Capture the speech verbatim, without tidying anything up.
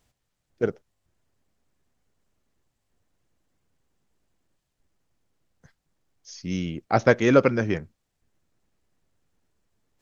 ¿cierto? Sí, hasta que ya lo aprendes bien.